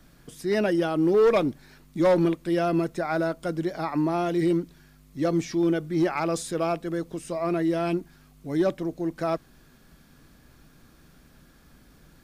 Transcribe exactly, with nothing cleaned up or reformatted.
siinayaa nuuran yowma alqiyaamati calaa qadri acmaalihim yamshuuna bihi cala asiraati bay ku soconayaan wayatruku lkaa